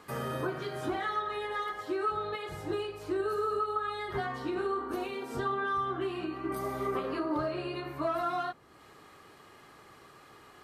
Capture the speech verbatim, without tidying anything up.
Would you tell me that you miss me too, and that you've been so lonely, and you're waiting for